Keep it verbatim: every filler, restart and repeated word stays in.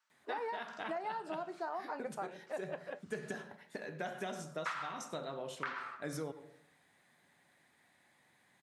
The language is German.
Ja, ja, ja, ja, so habe ich da auch angefangen. das, das, das war's dann aber auch schon. Also